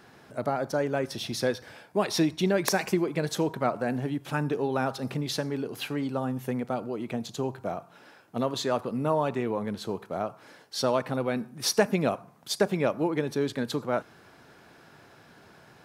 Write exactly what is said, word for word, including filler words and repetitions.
About a day later, she says, right, so do you know exactly what you're going to talk about then? Have you planned it all out? And can you send me a little three-line thing about what you're going to talk about? And obviously, I've got no idea what I'm going to talk about. So I kind of went, stepping up, stepping up. What we're going to do is going to talk about